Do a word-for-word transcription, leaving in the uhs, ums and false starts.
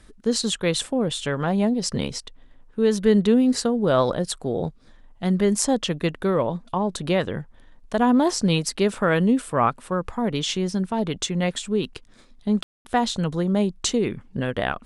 This is Grace Forrester, my youngest niece, who has been doing so well at school and been such a good girl altogether that I must needs give her a new frock for a party she is invited to next week, and fashionably made too, no doubt.